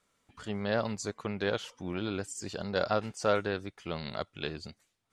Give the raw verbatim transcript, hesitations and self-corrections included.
Primär- und Sekundärspule lässt sich an der Anzahl der Wicklungen ablesen.